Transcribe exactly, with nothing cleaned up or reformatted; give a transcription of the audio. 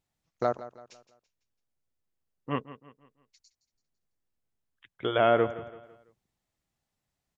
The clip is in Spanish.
Claro. Mm, claro.